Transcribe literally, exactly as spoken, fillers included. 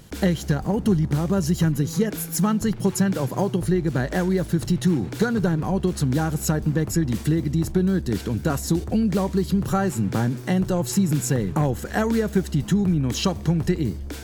Echte Autoliebhaber sichern sich jetzt zwanzig Prozent auf Autopflege bei Area zweiundfünfzig. Gönne deinem Auto zum Jahreszeitenwechsel die Pflege, die es benötigt, und das zu unglaublichen Preisen beim End-of-Season-Sale auf area zweiundfünfzig Bindestrich shop punkt de.